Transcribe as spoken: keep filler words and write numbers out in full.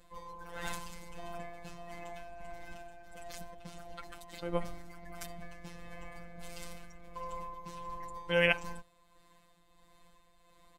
Ahí va. Mira, mira.